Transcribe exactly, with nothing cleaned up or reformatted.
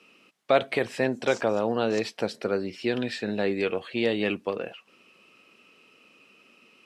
Parker centra cada una de estas tradiciones en la ideología y el poder.